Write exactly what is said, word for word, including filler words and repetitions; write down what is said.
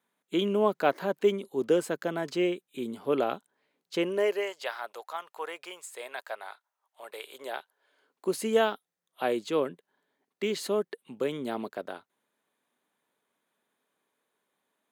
ᱤᱧ ᱱᱚᱣᱟ ᱠᱟᱛᱷᱟ ᱛᱮᱧ ᱩᱫᱟᱹᱥ ᱟᱠᱟᱱᱟ ᱡᱮ ᱤᱧ ᱦᱚᱞᱟ ᱪᱮᱱᱱᱟᱭ ᱨᱮ ᱡᱟᱦᱟᱸ ᱫᱚᱠᱟᱱ ᱠᱚᱨᱮᱜᱤᱧ ᱥᱮᱱ ᱟᱠᱟᱱᱟ ᱚᱸᱰᱮ ᱤᱧᱟᱹᱜ ᱠᱩᱥᱤᱭᱟᱜ ᱟᱭᱡᱳᱰ ᱴᱤᱼᱥᱟᱨᱴ ᱵᱟᱹᱧ ᱧᱟᱢ ᱟᱠᱟᱫᱟ ᱾